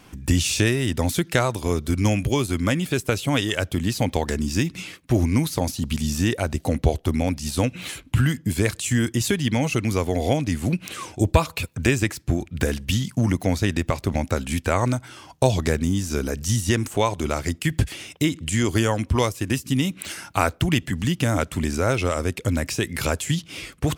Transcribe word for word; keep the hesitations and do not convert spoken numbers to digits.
déchets. Et dans ce cadre, de nombreuses manifestations et ateliers sont organisés pour nous sensibiliser à des comportements, disons, plus vertueux. Et ce dimanche, nous avons rendez-vous au Parc des Expos d'Albi, où le conseil départemental du Tarn organise la dixième foire de la récup et du réemploi. C'est destiné à tous les publics, hein, à tous les âges, avec un accès gratuit pour